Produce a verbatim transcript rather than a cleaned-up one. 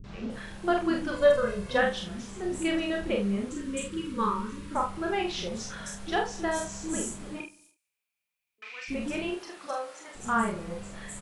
but with delivering judgments and giving opinions and making laws and proclamations, just as sleep was beginning to close his eyelids,